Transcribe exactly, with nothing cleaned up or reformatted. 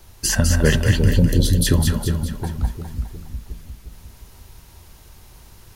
seiner entsprechenden Position.